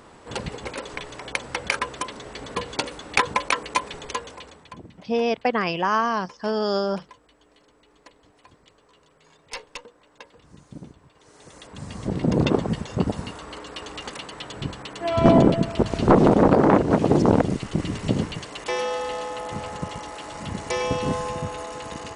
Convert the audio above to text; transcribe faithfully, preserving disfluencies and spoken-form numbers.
เทศไปไหนล่ะเธอ